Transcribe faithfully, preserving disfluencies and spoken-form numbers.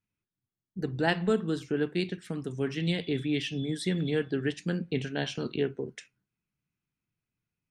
The Blackbird was relocated from the Virginia Aviation Museum near the Richmond International Airport.